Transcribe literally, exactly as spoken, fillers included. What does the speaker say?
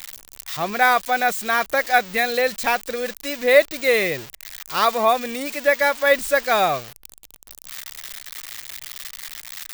हमरा अपन स्नातक अध्ययन लेल छात्रवृत्ति भेटि गेल। आब हम नीक जकाँ पढ़ि सकब।